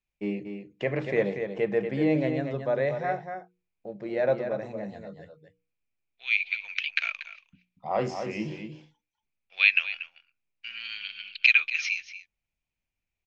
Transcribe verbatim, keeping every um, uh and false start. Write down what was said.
¿Y qué prefieres? ¿Que te pille engañando a tu pareja o pillar a tu pareja engañándote? Uy, qué complicado. Ay, sí. Bueno, mm, creo que sí, sí.